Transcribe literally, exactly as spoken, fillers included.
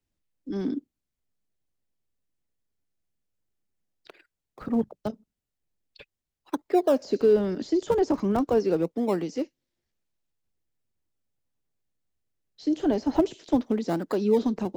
응, 그러겠다. 학교가 지금 신촌에서 강남까지가 몇 분 걸리지? 신촌에서 삼십 분 정도 걸리지 않을까? 이 호선 타고.